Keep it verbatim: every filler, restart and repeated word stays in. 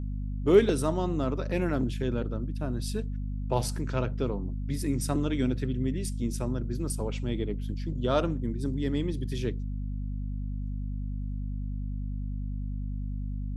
Böyle zamanlarda en önemli şeylerden bir tanesi baskın karakter olmak. Biz insanları yönetebilmeliyiz ki insanlar bizimle savaşmaya gelebilsin. Çünkü yarın bir gün bizim bu yemeğimiz bitecek.